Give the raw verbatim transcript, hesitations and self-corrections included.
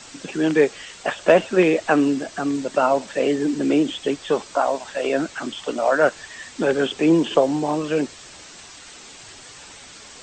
the community, especially in, in the Ballafay, the main streets of Ballafay and, and Stranraer. Now, there's been some monitoring